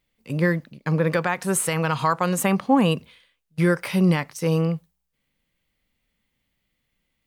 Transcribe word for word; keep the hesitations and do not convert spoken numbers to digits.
you're, I'm going to go back to the same, I'm going to harp on the same point. You're connecting